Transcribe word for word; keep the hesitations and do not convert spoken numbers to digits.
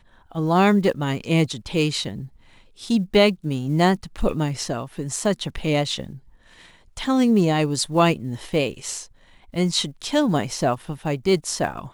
Alarmed at my agitation, he begged me not to put myself in such a passion, telling me I was white in the face, and should kill myself if I did so.